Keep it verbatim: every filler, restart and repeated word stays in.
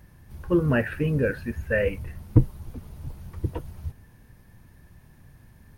"Pull my fingers," he said.